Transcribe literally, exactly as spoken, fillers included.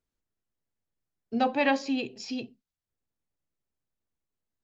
No, pero sí, sí,